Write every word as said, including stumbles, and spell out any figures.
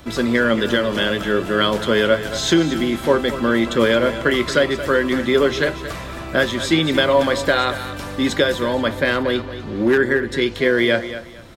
I'm here. I'm the general manager of Doral Toyota, soon to be Fort McMurray Toyota. Pretty excited for our new dealership. As you've seen, you met all my staff. These guys are all my family. We're here to take care of you.